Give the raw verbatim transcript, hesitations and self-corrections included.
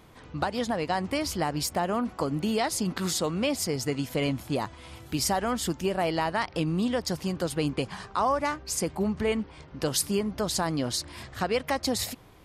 Varios navegantes la avistaron con días, incluso meses de diferencia. Pisaron su tierra helada en mil ochocientos veinte. Ahora se cumplen doscientos años. Javier Cacho es